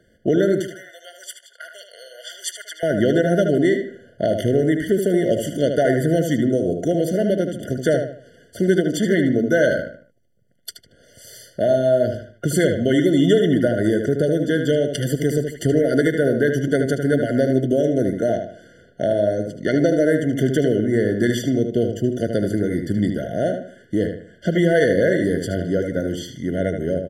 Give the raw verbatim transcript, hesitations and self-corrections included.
원래는 결혼을 너무 하고, 싶, 하고 싶었지만 연애를 하다 보니 아, 결혼이 필요성이 없을 것 같다 이렇게 생각할 수 있는 거고, 그거 뭐 사람마다 각자 상대적으로 차이가 있는 건데, 아, 글쎄요, 뭐 이건 인연입니다. 예, 그렇다고 이제 저 계속해서 결혼 안 하겠다는데 주구장창 그냥 만나는 것도 뭐 하는 거니까, 아, 양당 간에 좀 결정을 예, 내리시는 것도 좋을 것 같다는 생각이 듭니다. 예, 합의하에 예, 잘 이야기 나누시기 바라고요.